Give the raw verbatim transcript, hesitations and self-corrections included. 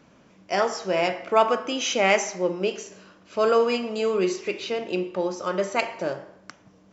Elsewhere, property shares were mixed following new restriction imposed on the sector.